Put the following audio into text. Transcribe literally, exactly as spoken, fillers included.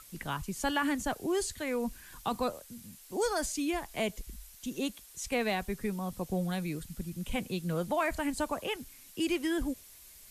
helt gratis. Så lader han sig udskrive og gå ud og siger, at de ikke skal være bekymrede for coronavirusen, fordi den kan ikke noget. Hvorefter han så går ind i Det Hvide Hus